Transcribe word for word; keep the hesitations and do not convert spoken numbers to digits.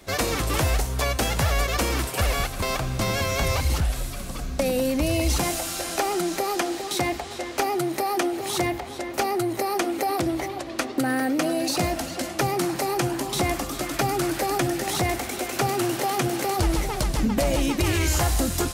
Baby shark, shark, shark, mommy shark, shark, shark, shark, baby shark,